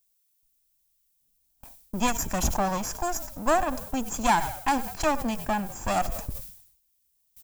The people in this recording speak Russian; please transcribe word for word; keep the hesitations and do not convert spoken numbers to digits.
Детская школа искусств, город Пыть Ях. Отчетный концерт.